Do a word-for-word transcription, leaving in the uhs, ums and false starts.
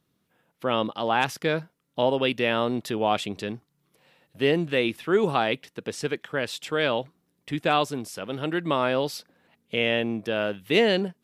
from Alaska all the way down to Washington. Then they thru-hiked the Pacific Crest Trail, two thousand seven hundred miles, and uh, then